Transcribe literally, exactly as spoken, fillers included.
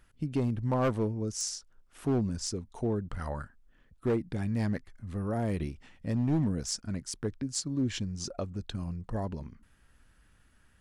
He gained marvelous fullness of chord power, great dynamic variety, and numerous unexpected solutions of the tone problem.